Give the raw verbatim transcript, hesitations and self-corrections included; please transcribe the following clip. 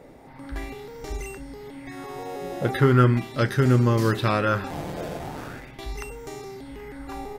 Akuna, Akuna Matata.